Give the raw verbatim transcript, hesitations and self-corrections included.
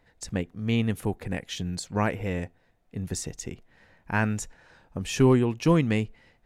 to make meaningful connections right here in the city. And I'm sure you'll join me